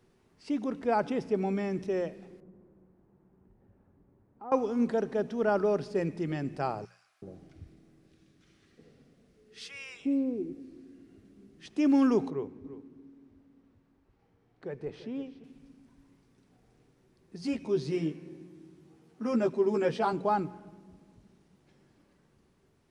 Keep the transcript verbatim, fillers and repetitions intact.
Sigur că aceste momente au încărcătura lor sentimentală. Și știm un lucru, că deși zi cu zi, lună cu lună și an cu an,